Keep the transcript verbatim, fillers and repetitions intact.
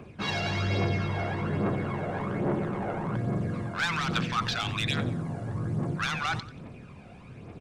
Ramrod to Fox out, leader. Ramrod.